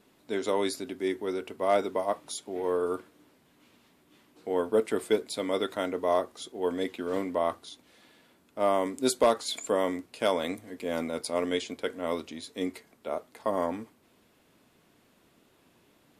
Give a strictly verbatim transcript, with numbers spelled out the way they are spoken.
there's always the debate whether to buy the box or or retrofit some other kind of box or make your own box. Um, this box from Kelling, again, that's automation technologies inc dot com.